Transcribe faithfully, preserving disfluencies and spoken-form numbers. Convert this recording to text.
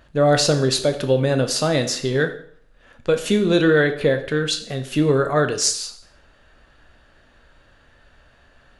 There are some respectable men of science here, but few literary characters and fewer artists.